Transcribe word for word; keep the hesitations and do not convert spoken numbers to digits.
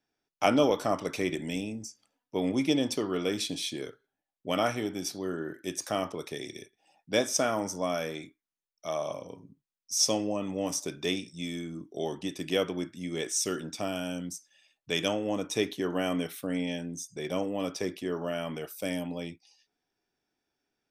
I know what complicated means, but when we get into a relationship, when I hear this word, it's complicated. That sounds like um, someone wants to date you or get together with you at certain times. They don't want to take you around their friends. They don't want to take you around their family.